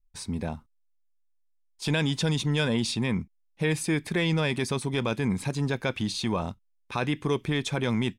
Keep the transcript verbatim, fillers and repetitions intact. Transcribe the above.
였습니다. 지난 이천이십 년 A씨는 헬스 트레이너에게서 소개받은 사진작가 B씨와 바디 프로필 촬영 및